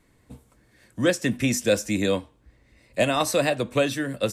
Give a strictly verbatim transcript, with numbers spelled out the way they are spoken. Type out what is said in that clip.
Rest in peace, Dusty Hill. And I also had the pleasure of